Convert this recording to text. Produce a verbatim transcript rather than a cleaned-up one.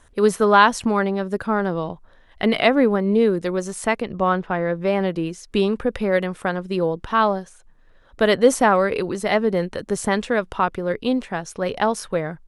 It was the last morning of the carnival, and everyone knew there was a second bonfire of vanities being prepared in front of the old palace. But at this hour it was evident that the center of popular interest lay elsewhere.